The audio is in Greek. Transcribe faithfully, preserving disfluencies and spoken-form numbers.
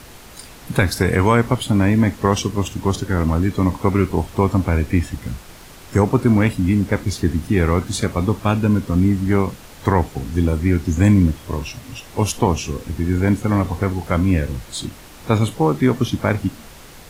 Κοιτάξτε, εγώ έπαψα να είμαι εκπρόσωπος του Κώστα Καραμανλή τον Οκτώβριο του οκτώ όταν παραιτήθηκα. Και όποτε μου έχει γίνει κάποια σχετική ερώτηση, απαντώ πάντα με τον ίδιο τρόπο, δηλαδή ότι δεν είμαι εκπρόσωπος. Ωστόσο, επειδή δεν θέλω να αποφεύγω καμία ερώτηση, θα σας πω ότι όπως υπάρχει